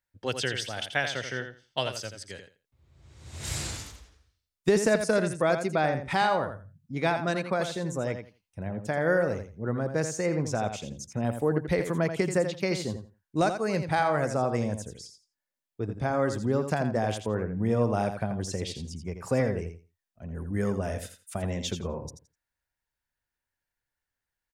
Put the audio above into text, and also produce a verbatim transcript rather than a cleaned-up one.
blitzer slash pass rusher, all that stuff is good. This episode is brought to you by Empower. You got money questions like, can I retire early? What are my best savings options? Can I afford to pay for my kids' education? Luckily, Empower has all the answers. With Empower's real-time dashboard and real live conversations, you get clarity on your real-life financial goals.